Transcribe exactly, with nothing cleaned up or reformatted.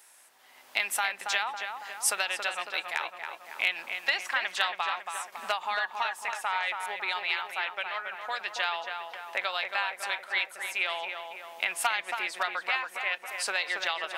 inside the gel so that it doesn't leak out. In this kind of gel box, the hard plastic sides will be on the outside, but in order to pour the gel, they go like that, so it creates a seal inside with these rubber gaskets so that your gel doesn't